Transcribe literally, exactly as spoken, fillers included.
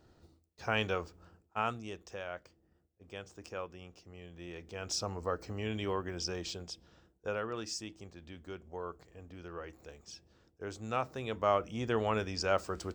kind of on the attack against the Chaldean community, against some of our community organizations that are really seeking to do good work and do the right things. There's nothing about either one of these efforts, which